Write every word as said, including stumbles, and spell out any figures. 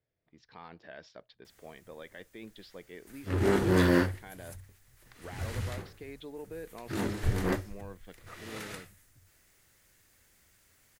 these contests up to this point, but like I think just like at least kind of rattle the Bucks cage a little bit, and also more of a clear